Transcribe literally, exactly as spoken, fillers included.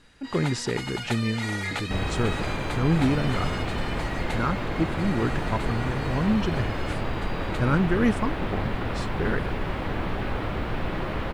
I'm not going to say that Jimmy and Lulu didn't deserve it. No, indeed I'm not. Not if you were to offer me an orange and a half. And I'm very fond of oranges, very.